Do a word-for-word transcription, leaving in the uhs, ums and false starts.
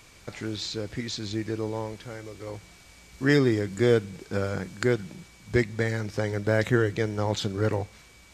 Uh, pieces he did a long time ago. Really a good, uh, good big band thing. And back here again, Nelson Riddle.